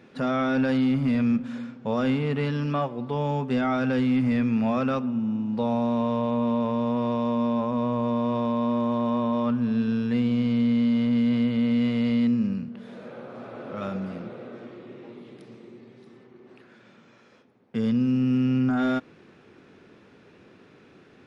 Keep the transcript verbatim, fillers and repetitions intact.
عليهم غير المغضوب عليهم ولا الضالين آمين. إنا